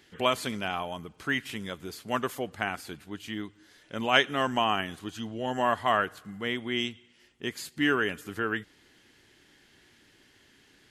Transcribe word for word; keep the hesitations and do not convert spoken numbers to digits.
Blessing now on the preaching of this wonderful passage. Would you enlighten our minds? Would you warm our hearts? May we experience the very